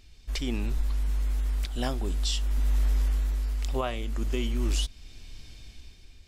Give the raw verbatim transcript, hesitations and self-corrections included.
Latin language. Why do they use